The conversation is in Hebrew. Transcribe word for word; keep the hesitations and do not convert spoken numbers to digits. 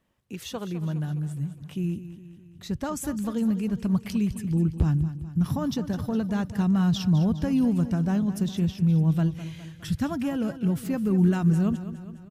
אי אפשר להימנע מזה, כי כשאתה עושה דברים, נגיד, אתה מקליט באולפן. נכון שאתה יכול לדעת כמה השמעות היו, ואתה עדיין רוצה שישמיעו, אבל כשאתה מגיע להופיע באולם, זה לא...